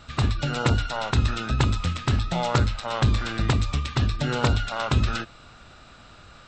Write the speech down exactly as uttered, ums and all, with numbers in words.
you're happy, I'm happy, you're happy.